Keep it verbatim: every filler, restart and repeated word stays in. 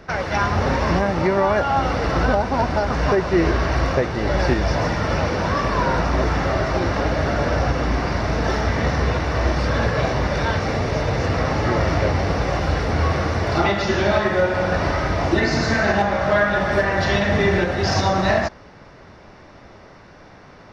Yeah, you're right. Thank you. Thank you. Cheers. I mentioned earlier that Lisa's going to have a Coronet Grand Champion at this on that.